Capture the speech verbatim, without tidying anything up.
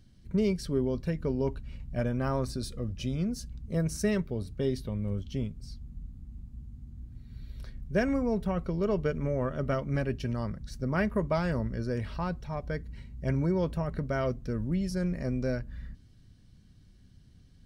techniques, we will take a look at analysis of genes and samples based on those genes. Then we will talk a little bit more about metagenomics. The microbiome is a hot topic, and we will talk about the reason and the